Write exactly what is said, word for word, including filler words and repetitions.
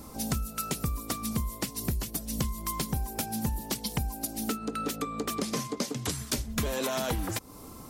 Bella is